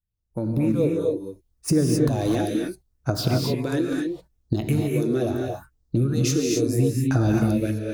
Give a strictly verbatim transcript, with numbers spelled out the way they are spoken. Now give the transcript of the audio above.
Ombwire obwo Series Kaya, Africa Urban na Eric Wamala nibo beeshongozi ababiri.